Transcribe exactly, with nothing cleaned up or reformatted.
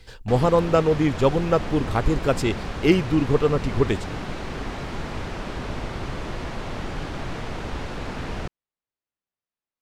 মহানন্দা নদীর জগন্নাথপুর ঘাটের কাছে এই দুর্ঘটনাটি ঘটেছে।